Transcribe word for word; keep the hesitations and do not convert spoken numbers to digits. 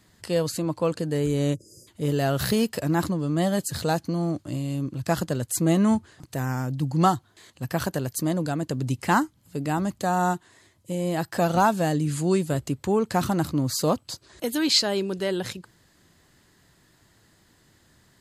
עושים הכל כדי להרחיק. אנחנו במרץ החלטנו לקחת על עצמנו את הדוגמה, לקחת על עצמנו גם את הבדיקה וגם את ההכרה והליווי והטיפול, כך אנחנו עושות. איזו אישה היא מודל לחיגור?